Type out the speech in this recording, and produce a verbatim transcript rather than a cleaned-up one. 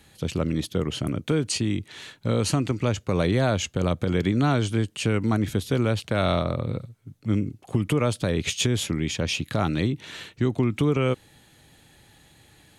și la Ministerul Sănătății, s-a întâmplat și pe la Iași, pe la pelerinaj, deci manifestările astea, în cultura asta a excesului și a șicanei, e o cultură